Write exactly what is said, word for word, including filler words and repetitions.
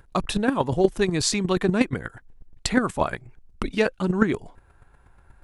Up to now, the whole thing has seemed like a nightmare. Terrifying, but yet unreal.